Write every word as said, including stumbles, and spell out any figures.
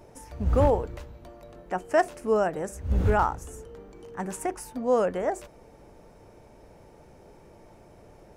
Goat. The fifth word is grass. And the sixth word is